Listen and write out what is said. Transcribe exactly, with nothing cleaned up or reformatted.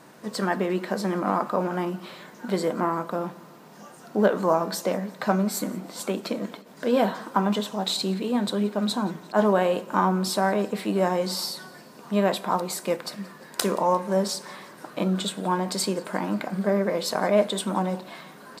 to my baby cousin in Morocco when I visit Morocco. Lit vlogs there coming soon. Stay tuned. But yeah, I'm gonna just watch T V until he comes home. By the way, um, sorry if you guys, you guys probably skipped through all of this and just wanted to see the prank. I'm very, very sorry. I just wanted